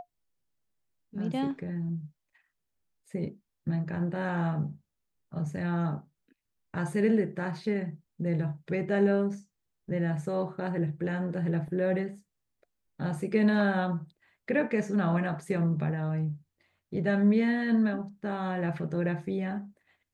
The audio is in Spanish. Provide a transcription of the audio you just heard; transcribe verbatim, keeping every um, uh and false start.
Mira. Así que sí, me encanta, o sea, hacer el detalle de los pétalos, de las hojas, de las plantas, de las flores. Así que nada, creo que es una buena opción para hoy. Y también me gusta la fotografía